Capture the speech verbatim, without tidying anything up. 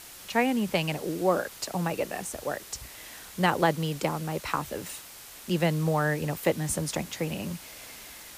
try anything. And it worked. Oh my goodness, it worked. And that led me down my path of even more, you know, fitness and strength training.